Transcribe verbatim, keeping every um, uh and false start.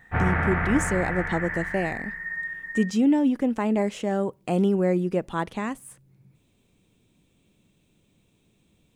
the producer of A Public Affair. Did you know you can find our show anywhere you get podcasts?